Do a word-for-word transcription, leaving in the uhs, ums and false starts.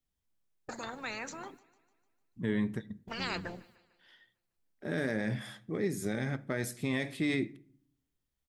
É bom mesmo? Eu entendo. Nada. É, pois é, rapaz, quem é que